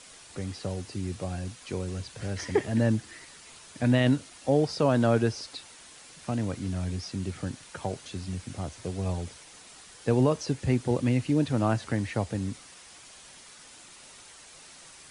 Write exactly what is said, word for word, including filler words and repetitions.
being sold to you by a joyless person. And then, and then also I noticed, funny what you notice in different cultures in different parts of the world. There were lots of people. I mean, if you went to an ice cream shop in